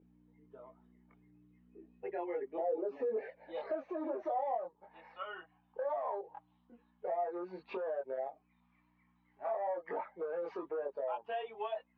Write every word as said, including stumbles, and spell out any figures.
You don't. I think I wear the gold. Let's see, yeah. let's see this arm. Yes, sir. Oh. All right, this is Chad now. Oh, God, man, that's a breath arm. I'll tell you what.